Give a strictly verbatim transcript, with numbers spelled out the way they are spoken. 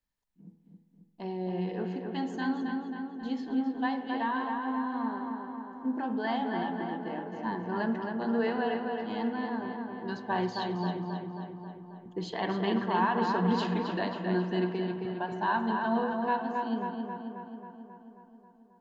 É, eu fico pensando disso não vai virar um problema na vida dela, sabe? Eu lembro que quando eu era pequena, meus pais tinham, deixa- eram bem claros sobre a dificuldade financeira que a gente passava, então eu ficava assim,